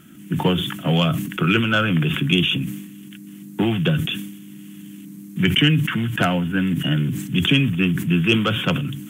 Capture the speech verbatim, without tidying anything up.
because our preliminary investigation proved that between two thousand and between December seventh